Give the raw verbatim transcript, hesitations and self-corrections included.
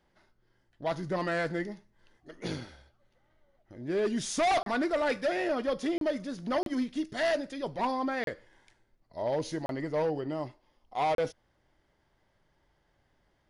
Watch this dumb ass nigga. Yeah, you suck, my nigga. Like, damn, your teammates just know you. He keep passing it to your bomb ass. Oh, shit, my nigga's over now. All that